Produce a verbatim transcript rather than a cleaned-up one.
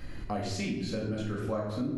I see, said Mister Flexen.